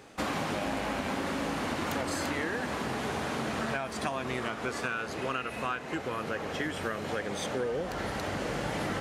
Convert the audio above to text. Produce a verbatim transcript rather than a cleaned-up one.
Press here. Now it's telling me that this has one out of five coupons I can choose from, so I can scroll.